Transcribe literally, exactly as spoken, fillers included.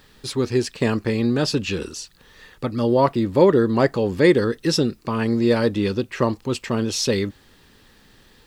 with his campaign messages. But Milwaukee voter Michael Vader isn't buying the idea that Trump was trying to save